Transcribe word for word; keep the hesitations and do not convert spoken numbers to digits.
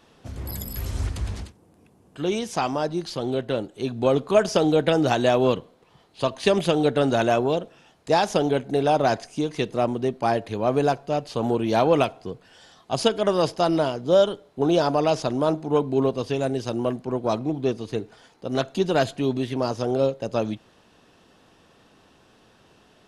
कुठलंही सामाजिक संघटन एक बळकट संघटन झाल्यावर, सक्षम संघटन झाल्यावर त्या संघटनेला राजकीय क्षेत्रामध्ये पाय ठेवावे लागतात, समोर यावं लागतं। असं करत असताना जर कोणी आम्हाला सन्मानपूर्वक बोलत असेल आणि सन्मानपूर्वक वागणूक देत असेल तर नक्कीच राष्ट्रीय ओबीसी महासंघ त्याचा